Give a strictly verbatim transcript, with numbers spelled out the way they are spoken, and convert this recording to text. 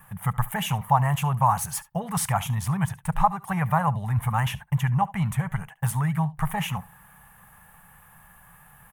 for professional financial advisors. All discussion is limited to publicly available information and should not be interpreted as legal, professional,